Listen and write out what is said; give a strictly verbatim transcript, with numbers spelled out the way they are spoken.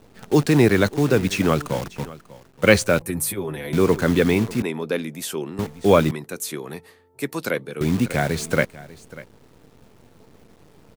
o tenere la coda vicino al corpo. Presta attenzione ai loro cambiamenti nei modelli di sonno o alimentazione che potrebbero indicare stress.